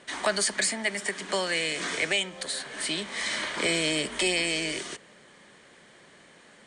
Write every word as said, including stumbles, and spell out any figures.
Cuando se presenten este tipo de eventos, ¿sí? Eh, que